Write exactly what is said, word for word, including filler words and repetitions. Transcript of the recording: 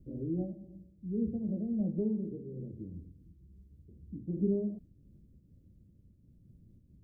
Todavía, y hoy estamos acá en una doble celebración. Yo quiero